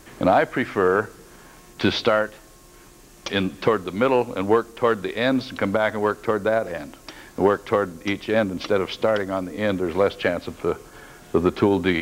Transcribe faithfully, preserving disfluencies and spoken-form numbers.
And I prefer to start in toward the middle and work toward the ends and come back and work toward that end. And work toward each end instead of starting on the end. There's less chance of the, of the tool